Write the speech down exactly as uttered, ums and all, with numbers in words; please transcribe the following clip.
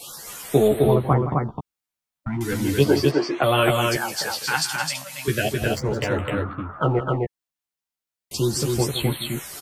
or, or revenue businesses, allowing you to access fast funding without personal guarantee. And the team supports you